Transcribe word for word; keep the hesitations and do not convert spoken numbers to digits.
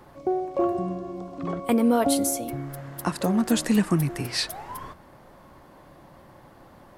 An emergency. Αυτόματος τηλεφωνητής.